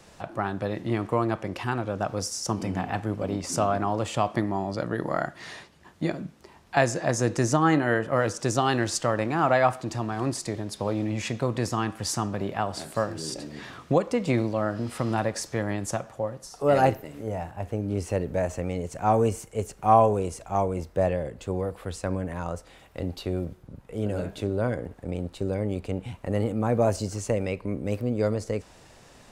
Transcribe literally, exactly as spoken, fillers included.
that brand, but it, you know, growing up in Canada, that was something that everybody saw in all the shopping malls everywhere. You know, as as a designer or as designers starting out, I often tell my own students, well, you know, you should go design for somebody else Absolutely. first. What did you learn from that experience at Ports? Well, I yeah, I think you said it best. I mean, it's always it's always always better to work for someone else and to you know to learn. I mean, to learn you can. And then my boss used to say, make make your mistakes.